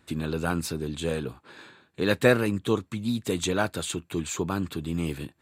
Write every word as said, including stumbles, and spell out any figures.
nella danza del gelo e la terra intorpidita e gelata sotto il suo manto di neve,